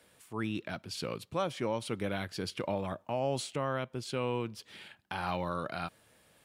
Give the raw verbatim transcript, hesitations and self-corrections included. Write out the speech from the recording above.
free episodes. Plus, you'll also get access to all our all-star episodes, our uh,